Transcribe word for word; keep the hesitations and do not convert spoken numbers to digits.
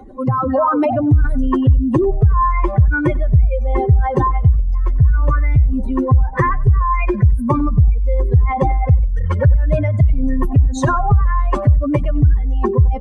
I wanna make money and you cry. I don't make a baby boy right. I don't wanna hate you or I tried. This is for my bitches right. We don't need a diamond, can't show why. We're making money, boy.